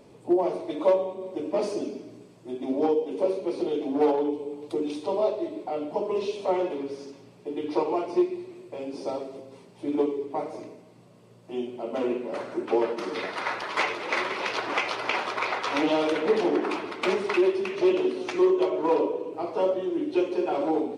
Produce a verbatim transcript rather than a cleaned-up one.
who has become the person in the world, the first person in the world to discover and publish findings in the traumatic encephalopathy in America. We are the people whose creative genius flowed abroad after being rejected at home.